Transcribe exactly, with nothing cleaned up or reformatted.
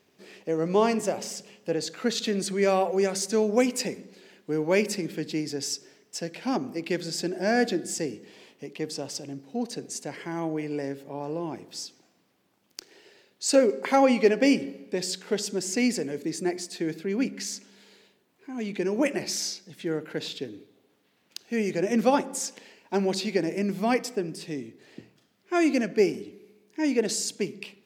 It reminds us that as Christians we are, we are still waiting. We're waiting for Jesus to come. It gives us an urgency. It gives us an importance to how we live our lives. So how are you going to be this Christmas season over these next two or three weeks? How are you going to witness if you're a Christian? Who are you going to invite? And what are you going to invite them to? How are you going to be? How are you going to speak?